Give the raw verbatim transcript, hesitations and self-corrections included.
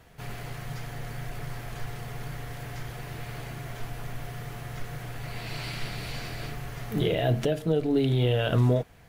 Yeah, definitely uh, a more